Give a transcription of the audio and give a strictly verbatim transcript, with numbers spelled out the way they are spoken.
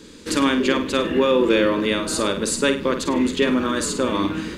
Time jumped up well there on the outside. Mistake by Tom's Gemini Star.